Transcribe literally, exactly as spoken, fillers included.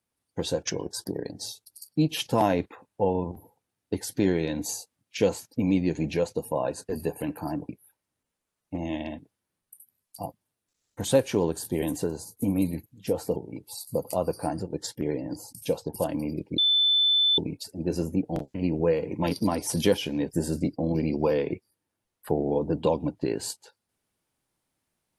perceptual experience. Each type of experience just immediately justifies a different kind of belief. And uh, perceptual experiences immediately justify beliefs, but other kinds of experience justify immediately beliefs. And this is the only way, my, my suggestion is this is the only way for the dogmatist